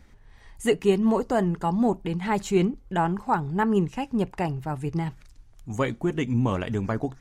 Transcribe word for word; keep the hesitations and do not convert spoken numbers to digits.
Dự kiến mỗi tuần có một đến hai chuyến đón khoảng năm nghìn khách nhập cảnh vào Việt Nam. Vậy quyết định mở lại đường bay quốc